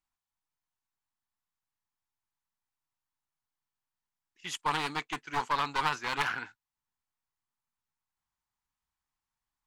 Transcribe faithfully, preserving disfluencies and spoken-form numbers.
Hiç bana yemek getiriyor falan demez yani.